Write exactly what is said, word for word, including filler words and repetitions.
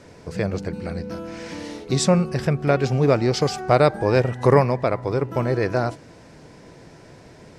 océanos del planeta. Y son ejemplares muy valiosos para poder crono, para poder poner edad